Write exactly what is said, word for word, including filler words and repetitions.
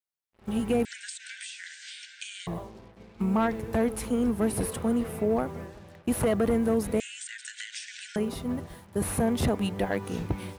He gave Mark thirteen verses twenty-four. He said, but in those days after that tribulation, the sun shall be darkened,